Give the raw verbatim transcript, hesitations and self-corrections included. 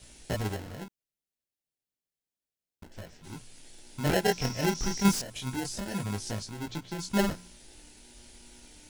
Evidently, neither can any preconception be a sign of a necessity which exists not.